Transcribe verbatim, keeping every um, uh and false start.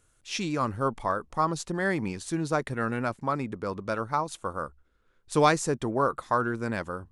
She, on her part, promised to marry me as soon as I could earn enough money to build a better house for her. So I set to work harder than ever.